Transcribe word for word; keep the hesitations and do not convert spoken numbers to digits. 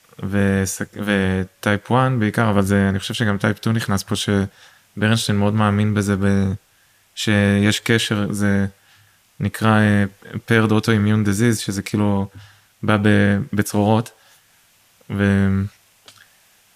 וטייפ אחת בעיקר, אבל זה, אני חושב שגם טייפ שתיים נכנס פה, שברנשטיין מאוד מאמין בזה, שיש קשר, זה נקרא paired autoimmune disease, שזה כאילו בא בצרורות,